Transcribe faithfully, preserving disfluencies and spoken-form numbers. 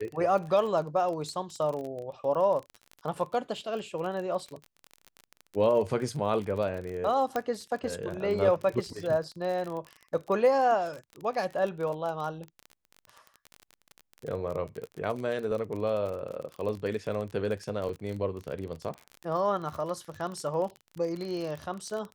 ويأجر لك بقى ويسمسر وحوارات. انا فكرت اشتغل الشغلانه دي اصلا. واو، فاكس معالجه بقى يعني. اه فاكس فاكس آه، كليه انا وفاكس اسنان والكليه وجعت قلبي والله يا معلم. يا نهار ابيض يا عم، يعني ده انا كلها خلاص بقالي سنه وانت بقالك سنه او اتنين برضو تقريبا، صح؟ اه انا خلاص في خمسه اهو، باقي لي خمسه